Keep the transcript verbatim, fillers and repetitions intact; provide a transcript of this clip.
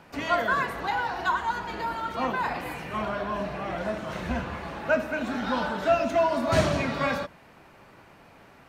Well, first, wait, wait, we got another thing going on here oh. first. All right, well, all right, that's fine. Let's finish with the goal first. So the goal was mightily impressed.